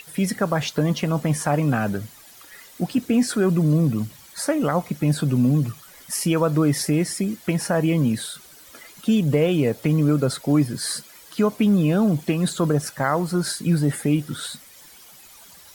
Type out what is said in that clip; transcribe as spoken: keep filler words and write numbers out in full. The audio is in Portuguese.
física bastante é não pensar em nada. O que penso eu do mundo? Sei lá o que penso do mundo. Se eu adoecesse, pensaria nisso. Que ideia tenho eu das coisas? Que opinião tenho sobre as causas e os efeitos?